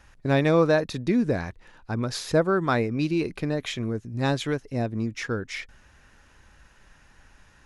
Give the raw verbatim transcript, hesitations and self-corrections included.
And I know that to do that, I must sever my immediate connection with Nazareth Avenue Church.